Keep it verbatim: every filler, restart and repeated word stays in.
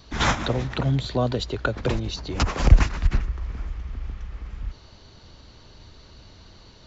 трум-трум сладости как принести